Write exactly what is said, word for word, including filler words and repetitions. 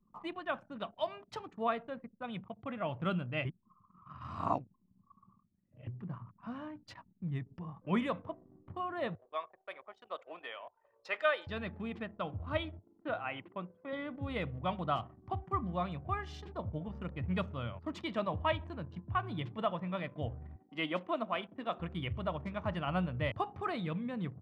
스티브 잡스가 엄청 좋아했던 색상이 퍼플이라고 들었는데 아, 예쁘다. 아, 참 예뻐. 오히려 퍼플의 무광 색상이 훨씬 더 좋은데요. 제가 이전에 구입했던 화이트 아이폰 십이의 무광보다 퍼플 무광이 훨씬 더 고급스럽게 생겼어요. 솔직히 저는 화이트는 뒷판이 예쁘다고 생각했고 이제 옆은 화이트가 그렇게 예쁘다고 생각하진 않았는데 퍼플의 옆면이